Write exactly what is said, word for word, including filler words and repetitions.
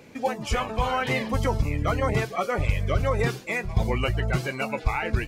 One jump on in, put your hand on your hip, other hand on your hip, and hobble like the captain of a pirate.